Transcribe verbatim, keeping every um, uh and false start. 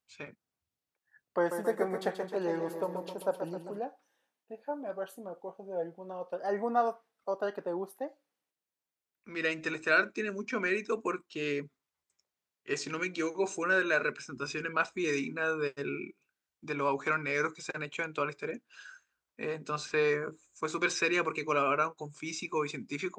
Sí. Pues siento que mucha gente le gustó mucho esa película. Déjame ver si me acuerdo de alguna otra. ¿Alguna otra que te guste? Mira, Interestelar tiene mucho mérito porque, eh, si no me equivoco, fue una de las representaciones más fidedignas del- de los agujeros negros que se han hecho en toda la historia. Eh, entonces, fue súper seria porque colaboraron con físicos y científicos